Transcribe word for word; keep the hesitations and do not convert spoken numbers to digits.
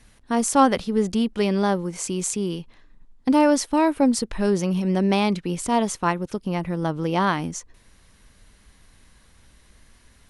I saw that he was deeply in love with Cece, and I was far from supposing him the man to be satisfied with looking at her lovely eyes.